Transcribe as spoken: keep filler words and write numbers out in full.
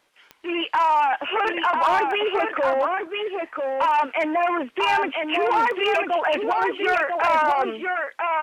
the uh, hood of uh, our vehicle, of our vehicle, um, and there was damage um, and to our vehicle as well as your, um, your, uh,